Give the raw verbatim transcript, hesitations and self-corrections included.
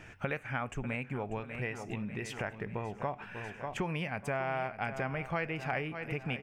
เขาเรียก how to make your workplace indestructible ก็ช่วงนี้อาจจะอาจจะไม่ค่อยได้ใช้เทคนิค